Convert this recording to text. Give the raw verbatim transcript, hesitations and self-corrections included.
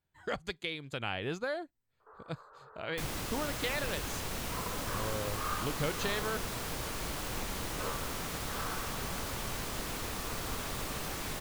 of the game tonight, is there? I mean, who are the candidates? Uh, Luke Hochshaver?